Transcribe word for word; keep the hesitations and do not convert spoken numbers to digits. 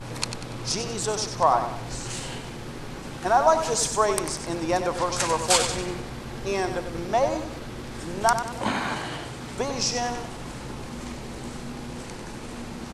Jesus Christ. And I like this phrase in the end of verse number fourteen. And make not vision